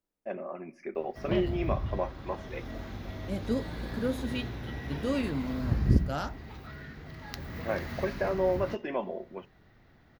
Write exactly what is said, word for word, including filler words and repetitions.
あの、あるんですけど、それに今ハマってますね。え、どクロスフィットってどういうものなんですか？はい。これってあの、まあ、ちょっと今もご